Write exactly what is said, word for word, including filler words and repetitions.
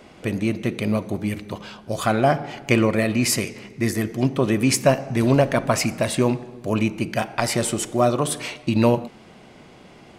pendiente que no ha cubierto. Ojalá que lo realice desde el punto de vista de una capacitación política hacia sus cuadros y no